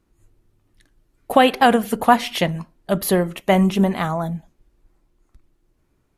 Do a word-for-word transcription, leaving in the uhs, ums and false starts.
"Quite out of the question," observed Benjamin Allen.